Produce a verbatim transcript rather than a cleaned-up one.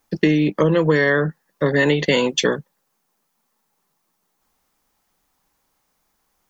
to be unaware of any danger.